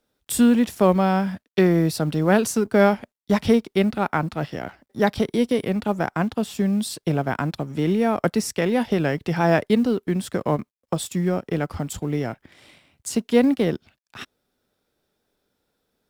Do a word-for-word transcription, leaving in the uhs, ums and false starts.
tydeligt for mig, øh, som det jo altid gør, jeg kan ikke ændre andre her. Jeg kan ikke ændre, hvad andre synes, eller hvad andre vælger, og det skal jeg heller ikke. Det har jeg intet ønske om at styre eller kontrollere. Til gengæld